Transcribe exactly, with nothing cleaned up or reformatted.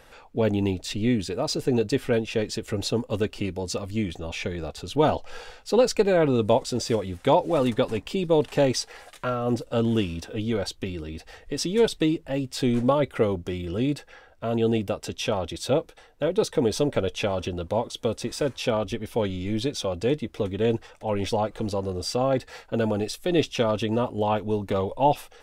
when you need to use it. That's the thing that differentiates it from some other keyboards that I've used, and I'll show you that as well. So let's get it out of the box and see what you've got. Well, you've got the keyboard case and a lead, a U S B lead. It's a U S B A two micro B lead, and you'll need that to charge it up. Now it does come with some kind of charge in the box, but it said charge it before you use it, so I did. You plug it in, orange light comes on on the side, and then when it's finished charging, that light will go off